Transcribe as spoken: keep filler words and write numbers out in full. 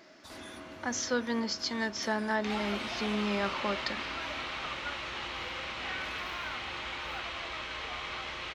особенности национальной зимней охоты